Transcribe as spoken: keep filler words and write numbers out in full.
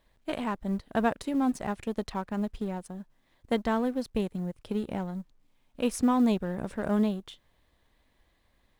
It happened, about two months after the talk on the piazza, that Dolly was bathing with Kitty Allen, a small neighbor of her own age.